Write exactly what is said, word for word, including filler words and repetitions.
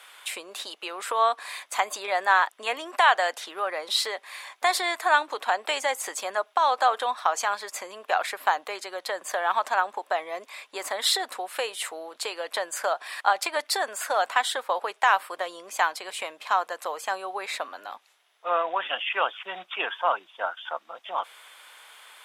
群体，比如说残疾人啊、年龄大的体弱人士。但是特朗普团队在此前的报道中好像是曾经表示反对这个政策，然后特朗普本人也曾试图废除这个政策。呃，这个政策它是否会大幅的影响这个选票的走向，又为什么呢？呃，我想需要先介绍一下什么叫